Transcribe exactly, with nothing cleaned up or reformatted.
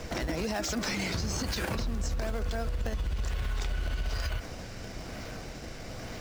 I know you have some financial situations forever broke, but